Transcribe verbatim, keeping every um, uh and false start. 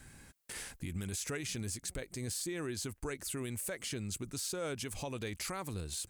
The administration is expecting a series of breakthrough infections with the surge of holiday travellers.